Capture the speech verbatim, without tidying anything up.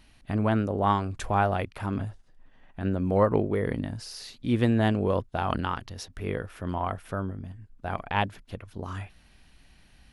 And when the long twilight cometh, and the mortal weariness, even then wilt thou not disappear from our firmament, thou advocate of life.